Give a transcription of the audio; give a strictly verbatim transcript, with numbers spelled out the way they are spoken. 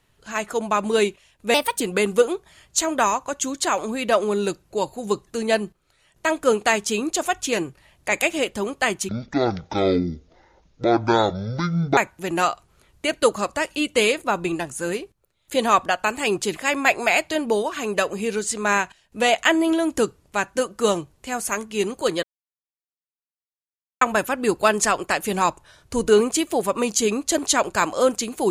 hai không ba không về phát triển bền vững, trong đó có chú trọng huy động nguồn lực của khu vực tư nhân, tăng cường tài chính cho phát triển, cải cách hệ thống tài chính toàn cầu, bảo đảm minh bạch về nợ, tiếp tục hợp tác y tế và bình đẳng giới. Phiên họp đã tán thành triển khai mạnh mẽ tuyên bố hành động Hiroshima về an ninh lương thực và tự cường theo sáng kiến của Nhật. Trong bài phát biểu quan trọng tại phiên họp, Thủ tướng Chính phủ Phạm Minh Chính trân trọng cảm ơn Chính phủ